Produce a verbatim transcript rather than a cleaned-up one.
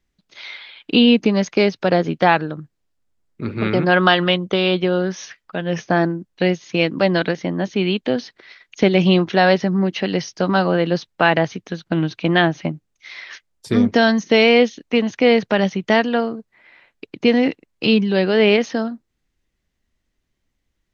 y tienes que desparasitarlo, porque Ujú. normalmente ellos cuando están recién, bueno, recién naciditos, se les infla a veces mucho el estómago de los parásitos con los que nacen. Sí. Entonces, tienes que desparasitarlo, tiene, y luego de eso